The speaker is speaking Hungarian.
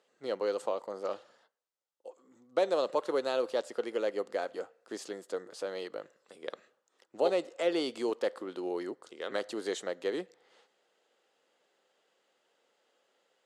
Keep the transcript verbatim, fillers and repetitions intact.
Mi a bajod a Falconzzal? Benne van a pakliban, hogy náluk játszik a liga legjobb gábja, Chris Lindstrom személyében. Igen. Van egy elég jó tackle duójuk, Matthews és McGarry.